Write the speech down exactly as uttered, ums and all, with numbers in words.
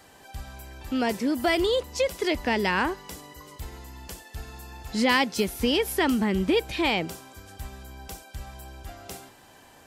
मधुबनी चित्रकला राज्य से संबंधित है।